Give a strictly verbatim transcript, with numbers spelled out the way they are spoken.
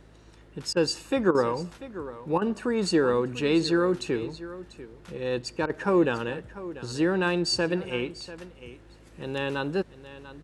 It says Figaro one three zero J zero two. It's got a code on it, zero nine seven eight. And then on this